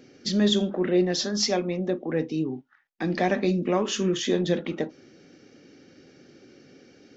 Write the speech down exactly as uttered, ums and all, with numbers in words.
El modernisme és un corrent essencialment decoratiu, encara que inclou solucions arquitectòniques.